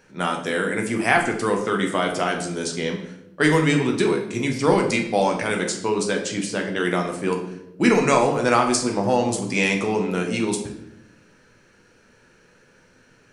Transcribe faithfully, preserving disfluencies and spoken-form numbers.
not there. And if you have to throw thirty-five times in this game, are you going to be able to do it? Can you throw a deep ball and kind of expose that Chiefs secondary down the field? We don't know. And then obviously Mahomes with the ankle and the Eagles